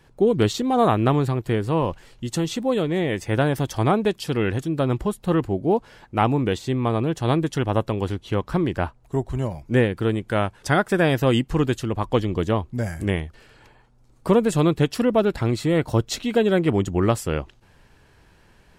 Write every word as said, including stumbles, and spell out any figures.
몇십만 원 안 남은 상태에서 이천십오 년에 재단에서 전환대출을 해준다는 포스터를 보고 남은 몇십만 원을 전환대출 받았던 것을 기억합니다. 그렇군요. 네, 그러니까 장학재단에서 이 퍼센트 대출로 바꿔준 거죠. 네. 네. 그런데 저는 대출을 받을 당시에 거치기간이라는 게 뭔지 몰랐어요.